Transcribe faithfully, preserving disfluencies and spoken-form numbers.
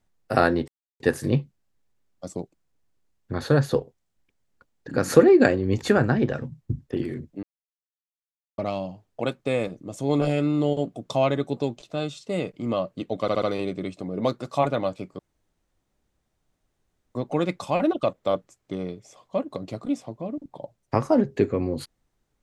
あ、似てるやつに。あ、そう。まあ、そりゃそう。だから、それ以外に道はないだろうっていう。だから、これって、まあ、その辺のこう変われることを期待して、今、お金入れてる人もいる。まあ、変われたらまあ結構、これで変われなかったっつって、下がるか、逆に下がるか。下がるっていうか、もう、